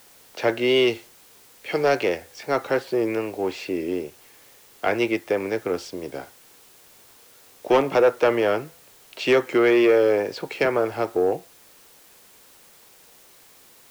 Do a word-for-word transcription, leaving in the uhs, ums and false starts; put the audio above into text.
자기 편하게 생각할 수 있는 곳이 아니기 때문에 그렇습니다. 구원받았다면 지역교회에 속해야만 하고